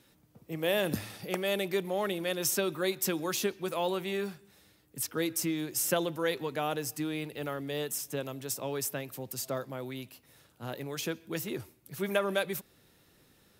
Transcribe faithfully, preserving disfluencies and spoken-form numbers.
Amen. Amen and good morning. Man, it's so great to worship with all of you. It's great to celebrate what God is doing in our midst, and I'm just always thankful to start my week uh, in worship with you. If we've never met before,